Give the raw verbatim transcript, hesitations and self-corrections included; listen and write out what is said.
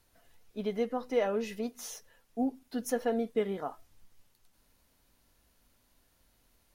Il est déporté à Auschwitz où toute sa famille périra.